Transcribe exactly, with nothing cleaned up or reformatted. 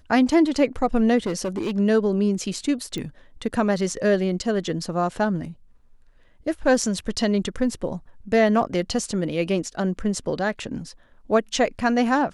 I intend to take proper notice of the ignoble means he stoops to, to come at his early intelligence of our family. If persons pretending to principle bear not their testimony against unprincipled actions, what check can they have?